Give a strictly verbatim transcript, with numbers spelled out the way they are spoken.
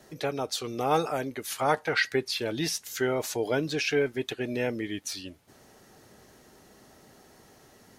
international ein gefragter Spezialist für forensische Veterinärmedizin.